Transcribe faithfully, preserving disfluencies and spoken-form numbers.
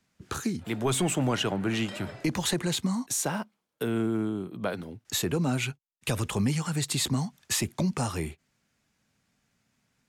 Prix. Les boissons sont moins chères en Belgique. Et pour ces placements? Ça, euh... bah non. C'est dommage, car votre meilleur investissement, c'est comparer.